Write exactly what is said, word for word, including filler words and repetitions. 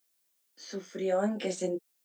¿Sufrió en qué sentido?